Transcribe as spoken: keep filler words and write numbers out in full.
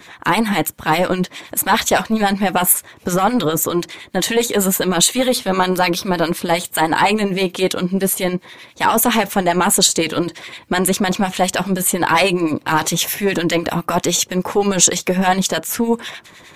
Einheitsbrei und es macht ja auch niemand mehr was Besonderes. Und natürlich ist es immer schwierig, wenn man, sage ich mal, dann vielleicht seinen eigenen Weg geht und ein bisschen ja außerhalb von der Masse steht und man sich manchmal vielleicht auch ein bisschen eigenartig fühlt und denkt, oh Gott, ich bin komisch, ich gehöre nicht dazu.